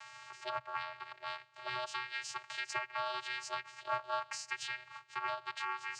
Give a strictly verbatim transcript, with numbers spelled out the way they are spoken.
Technologies like